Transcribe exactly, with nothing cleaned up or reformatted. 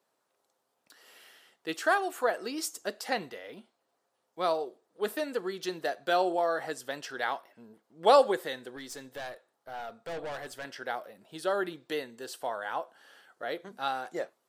They travel for at least a ten-day, well, within the region that Belwar has ventured out in, well within the region that uh, Belwar has ventured out in. He's already been this far out, right? Uh, yeah.